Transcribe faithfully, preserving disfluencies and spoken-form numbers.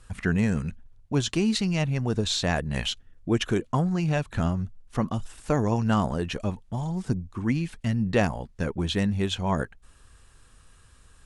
afternoon, was gazing at him with a sadness which could only have come from a thorough knowledge of all the grief and doubt that was in his heart.